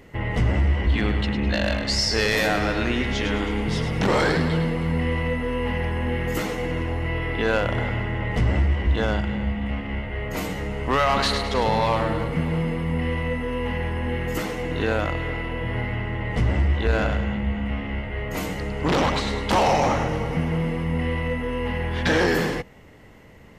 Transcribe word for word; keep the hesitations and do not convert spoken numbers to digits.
You can never say I'm allegiance, right? Yeah, yeah. Rockstar. Yeah, yeah. Rockstar. Hey.